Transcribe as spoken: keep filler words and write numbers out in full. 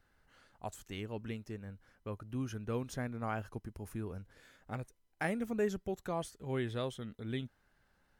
adverteren op LinkedIn en welke do's en don'ts zijn er nou eigenlijk op je profiel. En aan het einde van deze podcast hoor je zelfs een link